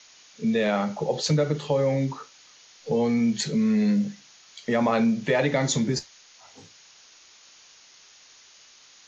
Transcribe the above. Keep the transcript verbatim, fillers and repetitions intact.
in der Coop-Center-Betreuung und ähm, ja, mein Werdegang so ein bisschen